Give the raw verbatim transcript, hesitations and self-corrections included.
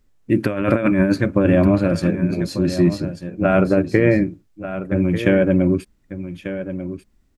Y todas las reuniones que podríamos hacer. Sí, sí, sí. La verdad que, que muy chévere, me gusta. Que muy chévere, me gusta.